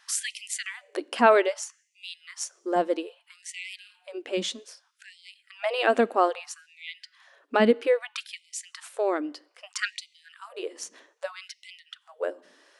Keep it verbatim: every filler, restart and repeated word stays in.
mostly consider that cowardice, meanness, levity, anxiety, impatience, folly, and many other qualities of the mind might appear ridiculous and deformed, contemptible and odious, though independent of the will.